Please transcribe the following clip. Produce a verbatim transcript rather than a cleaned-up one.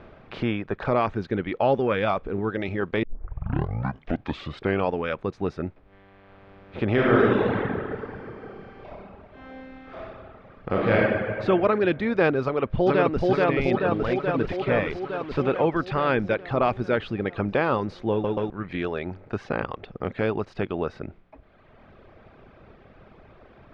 key, the cutoff is going to be all the way up, and we're going to hear bass, put the sustain all the way up. Let's listen. You can hear very little. Okay. So what I'm going to do then is I'm going to pull down the pull down the pull down the pull down the decay, so that over time that cutoff is actually going to come down, slowly revealing the sound. Okay. Let's take a listen.